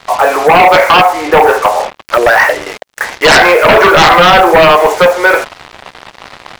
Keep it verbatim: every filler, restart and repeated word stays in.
الواضحة في لون القمر. الله يحييك. يعني رجل أعمال ومستثمر